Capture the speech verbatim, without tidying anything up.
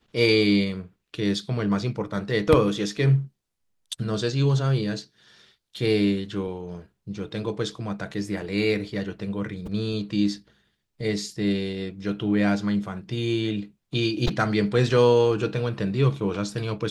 eh, que es como el más importante de todos. Y es que no sé si vos sabías que yo, yo tengo pues como ataques de alergia, yo tengo rinitis, este, yo tuve asma infantil y, y también pues yo, yo tengo entendido que vos has tenido pues